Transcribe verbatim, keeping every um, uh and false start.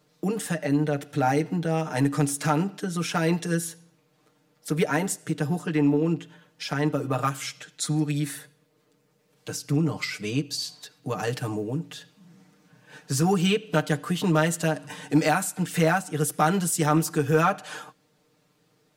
unverändert bleibender, eine Konstante, so scheint es, so wie einst Peter Huchel den Mond scheinbar überrascht zurief, dass du noch schwebst, uralter Mond. So hebt Nadja Küchenmeister im ersten Vers ihres Bandes, Sie haben es gehört,